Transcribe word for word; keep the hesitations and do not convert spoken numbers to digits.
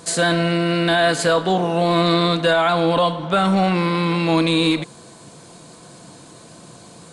مس الناس ضر دعوا ربهم منيبين